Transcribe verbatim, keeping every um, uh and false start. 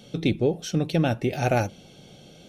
Di questo tipo sono chiamati arati.